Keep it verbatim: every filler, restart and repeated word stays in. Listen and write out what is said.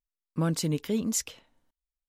montenegrinsk